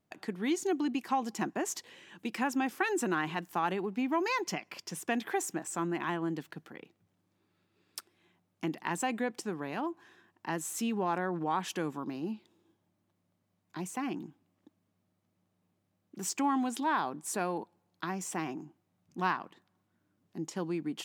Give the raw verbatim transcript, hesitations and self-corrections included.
could reasonably be called a tempest because my friends and I had thought it would be romantic to spend Christmas on the island of Capri. And as I gripped the rail, as seawater washed over me, I sang. The storm was loud, so I sang loud until we reached